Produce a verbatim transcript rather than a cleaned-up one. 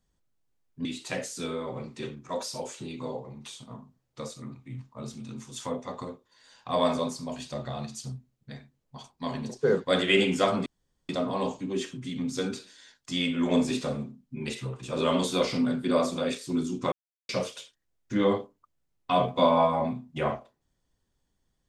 Wie ich Texte und den Blogs auflege und äh, das irgendwie alles mit Infos vollpacke. Aber ansonsten mache ich da gar nichts mehr. Nee, mach, mach ich nichts. Okay. Weil die wenigen Sachen, die dann auch noch übrig geblieben sind, die lohnen sich dann nicht wirklich. Also da musst du da schon, entweder hast du da echt so eine super Landschaft für, aber ja,